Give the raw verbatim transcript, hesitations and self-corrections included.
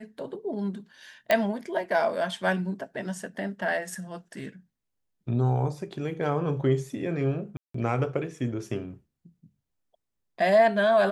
todo mundo. É muito legal. Eu acho que vale muito a pena você tentar esse roteiro. Nossa, que legal, não conhecia nenhum, nada parecido assim. É, não, ela